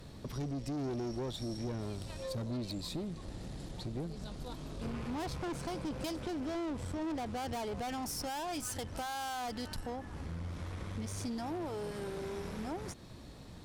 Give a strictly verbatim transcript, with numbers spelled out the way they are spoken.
Après-midi, les gosses viennent s'amuser ici. C'est bien. Moi, je penserais que quelques bancs au fond, là-bas, bah, les balançoires, ils ne seraient pas de trop. Mais sinon, euh, non.